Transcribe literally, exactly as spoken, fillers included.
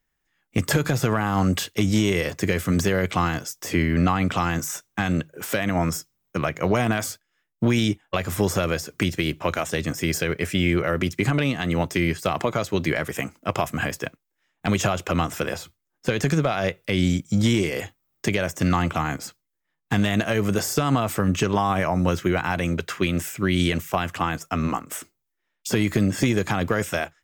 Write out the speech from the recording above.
It took us around a year to go from zero clients to nine clients. And for anyone's like awareness, we like a full service B two B podcast agency. So if you are a B two B company and you want to start a podcast, we'll do everything apart from host it. And we charge per month for this. So it took us about a, a year to get us to nine clients. And then over the summer from July onwards, we were adding between three and five clients a month. So you can see the kind of growth there.